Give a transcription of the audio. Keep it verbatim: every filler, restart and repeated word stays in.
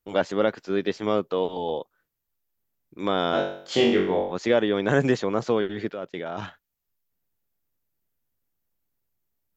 がしばらく続いてしまうと、まあ、権力を欲しがるようになるんでしょうな、そういう人たちが。